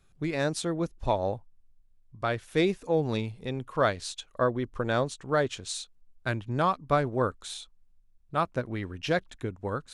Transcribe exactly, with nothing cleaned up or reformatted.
We answer with Paul, "By faith only in Christ are we pronounced righteous, and not by works. Not that we reject good works,